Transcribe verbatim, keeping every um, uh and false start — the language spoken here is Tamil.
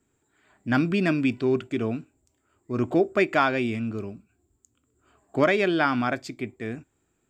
நம்பி நம்பி தோற்கிறோம், ஒரு கோப்பைக்காக ஏங்குகிறோம். குறையெல்லாம் மறைச்சிக்கிட்டு